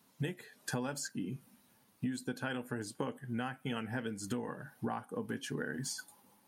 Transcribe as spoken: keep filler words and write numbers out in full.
Nick Talevsky used the title for his book, Knocking on Heaven's Door: Rock Obituaries.